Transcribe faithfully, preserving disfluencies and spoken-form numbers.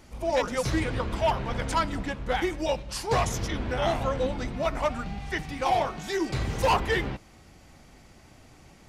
And he'll be in your car by the time you get back. He won't trust you now. Over only one hundred fifty dollars, you fucking...